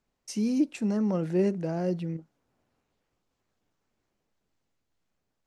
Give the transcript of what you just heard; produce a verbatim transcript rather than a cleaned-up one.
Sítio, né, mano? Verdade, mano.